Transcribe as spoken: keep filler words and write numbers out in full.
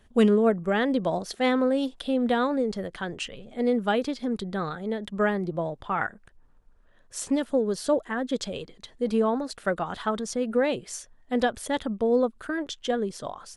When Lord Brandyball's family came down into the country and invited him to dine at Brandyball Park, Sniffle was so agitated that he almost forgot how to say grace, and upset a bowl of currant jelly sauce